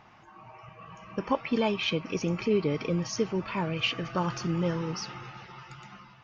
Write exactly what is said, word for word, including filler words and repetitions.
The population is included in the civil parish of Barton Mills.